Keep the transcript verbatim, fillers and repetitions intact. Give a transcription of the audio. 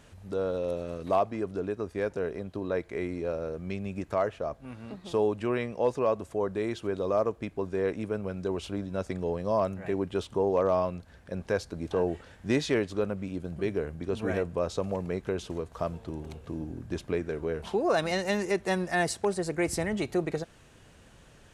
the lobby of the Little Theater into like a uh, mini guitar shop. Mm-hmm. Mm-hmm. So during all throughout the four days with a lot of people there, even when there was really nothing going on, right. they would just go around and test the guitar. This year it's going to be even bigger because right. we have uh, some more makers who have come to to display their wares. Cool. I mean, and, and, and, and I suppose there's a great synergy too because